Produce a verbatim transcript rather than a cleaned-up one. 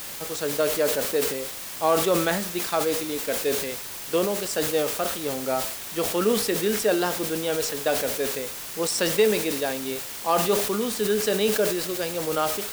को सजदा किया करते थे और जो महज दिखावे के लिए करते थे, दोनों के सजदे में फ़र्क ये होगा, जो खुलूस से दिल से अल्लाह को दुनिया में सजदा करते थे वो सजदे में गिर जाएंगे, और जो खुलूस से दिल से नहीं करते जिसको कहेंगे मुनाफिक